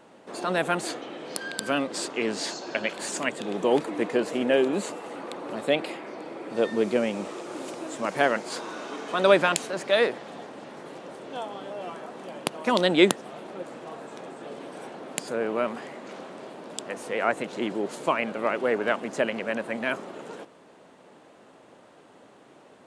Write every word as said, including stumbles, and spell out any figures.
Stand there, Vance. Vance is an excitable dog because he knows, I think, that we're going to my parents. Find the way, Vance, let's go. Come on then, you. So, um, let's see, I think he will find the right way without me telling him anything now.